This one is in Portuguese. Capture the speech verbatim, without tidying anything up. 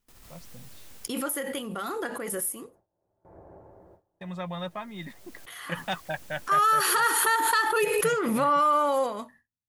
Bastante. E você tem banda, coisa assim? Temos a banda Família. Ah, muito bom!